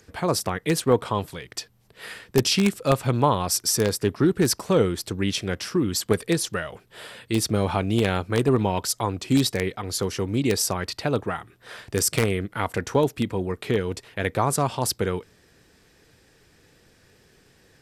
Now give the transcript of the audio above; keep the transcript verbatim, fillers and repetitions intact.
Palestine-Israel conflict. The chief of Hamas says the group is close to reaching a truce with Israel. Ismail Haniyeh made the remarks on Tuesday on social media site Telegram. This came after twelve people were killed at a Gaza hospital